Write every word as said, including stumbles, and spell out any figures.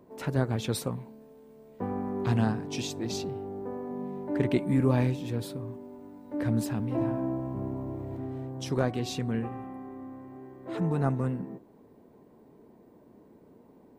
찾아가셔서 안아주시듯이 그렇게 위로하여 주셔서 감사합니다. 주가 계심을 한 분 한 분